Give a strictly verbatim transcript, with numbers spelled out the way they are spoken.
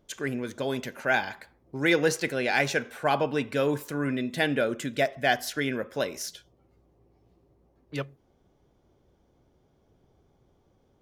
screen was going to crack, realistically, I should probably go through Nintendo to get that screen replaced. Yep.